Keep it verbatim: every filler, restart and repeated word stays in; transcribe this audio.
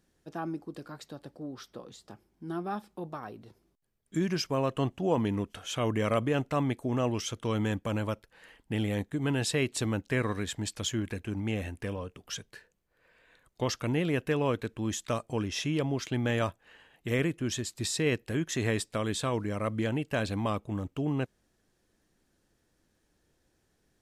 Tammikuuta kaksituhattakuusitoista. Nawaf Obaid. Yhdysvallat on tuominnut Saudi-Arabian tammikuun alussa toimeenpanevat neljäkymmentäseitsemän terrorismista syytetyn miehen teloitukset. Koska neljä teloitetuista oli shia-muslimeja ja erityisesti se, että yksi heistä oli Saudi-Arabian itäisen maakunnan tunne,